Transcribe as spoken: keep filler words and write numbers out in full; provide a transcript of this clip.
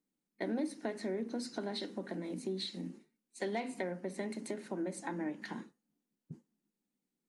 The Miss Puerto Rico Scholarship Organization selects the representative for Miss America.